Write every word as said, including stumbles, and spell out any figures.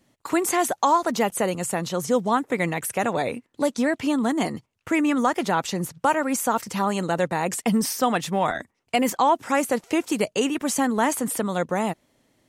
Quince has all the jet-setting essentials you'll want for your next getaway, like European linen, premium luggage options, buttery soft Italian leather bags, and so much more. And is all priced at fifty to eighty percent less than similar brands.